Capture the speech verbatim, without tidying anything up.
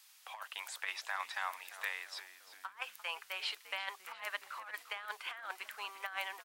parking space downtown these days. I think they should ban private cars downtown between nine and